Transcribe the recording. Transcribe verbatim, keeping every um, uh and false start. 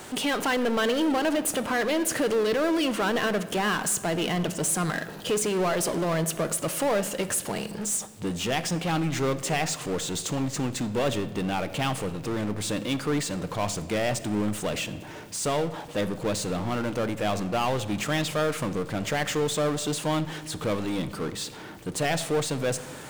can't find the money, one of its departments could literally run out of gas by the end of the summer. K C U R's Lawrence Brooks the fourth explains. The Jackson County Drug Task Force's twenty twenty-two budget did not account for the three hundred percent increase in the cost of gas due to inflation. So they requested one hundred thirty thousand dollars be transferred from their contractual services fund to cover the increase. The task force invest